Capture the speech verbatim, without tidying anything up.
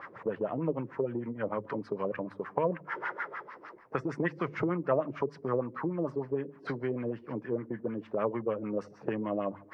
welche anderen Vorlieben ihr habt und so weiter und so fort. Das ist nicht so schön, Datenschutzbehörden tun da so we zu wenig und irgendwie bin ich darüber in das Thema